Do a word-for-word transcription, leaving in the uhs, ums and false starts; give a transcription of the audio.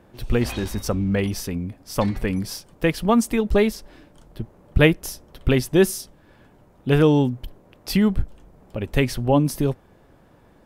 to place this. It's amazing. Some things. It takes one steel plate to plate to place this little tube, but it takes one steel